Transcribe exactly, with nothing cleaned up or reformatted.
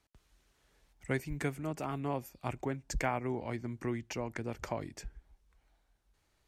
Roedd hi'n gyfnod anodd a'r gwynt garw oedd yn brwydro gyda'r coed.